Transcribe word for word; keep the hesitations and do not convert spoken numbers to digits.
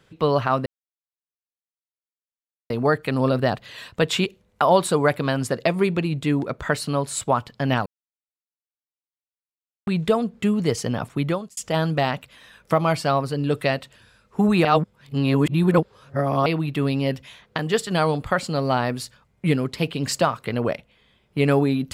people, how they, they work and all of that. But she also recommends that everybody do a personal SWOT analysis. We don't do this enough. We don't stand back from ourselves and look at who we are, why are we doing it, and just in our own personal lives, you know, taking stock in a way. You know, we